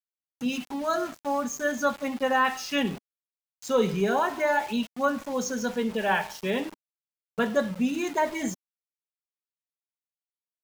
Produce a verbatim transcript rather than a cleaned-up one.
equal forces of interaction. So here there are equal forces of interaction, but the B that is